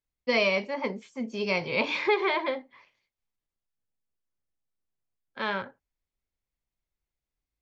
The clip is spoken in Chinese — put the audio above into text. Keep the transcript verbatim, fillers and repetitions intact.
对，这很刺激感觉。嗯，